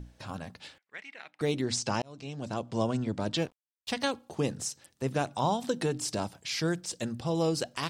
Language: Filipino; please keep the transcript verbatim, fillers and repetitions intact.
iconic. Ready to upgrade your style game without blowing your budget? Check out Quince. They've got all the good stuff, shirts and polos,